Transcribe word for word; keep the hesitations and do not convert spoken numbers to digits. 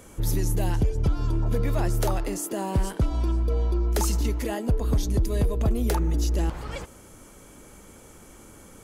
Звезда, выбивай сто и ста. Тысячекрально похож, для твоего парня я мечта.